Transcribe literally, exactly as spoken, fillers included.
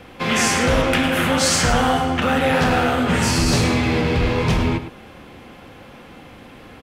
He's looking for somebody else.